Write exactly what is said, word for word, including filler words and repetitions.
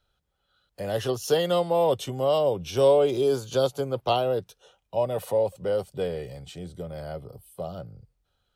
And I shall say no more. Tomorrow, Joy is Justin the Pirate on her fourth birthday, and she's going to have fun.